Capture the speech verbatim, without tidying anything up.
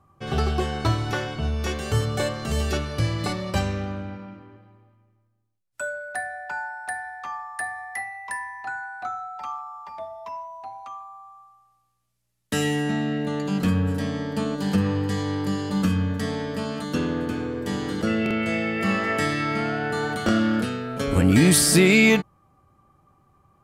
When you see it